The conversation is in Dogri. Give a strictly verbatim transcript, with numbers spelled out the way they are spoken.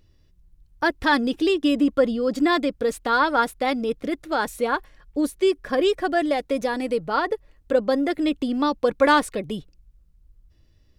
हत्था निकली गेदी परियोजना दे प्रस्ताव आस्तै नेतृत्व आसेआ उसदी खरी खबर लैते जाने दे बाद प्रबंधक ने टीमा उप्पर भड़ास कड्ढी।